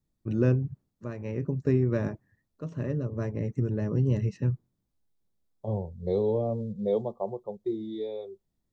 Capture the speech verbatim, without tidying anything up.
Mình lên vài ngày ở công ty và có thể là vài ngày thì mình làm ở nhà thì sao? Ồ, nếu um, nếu mà có một công ty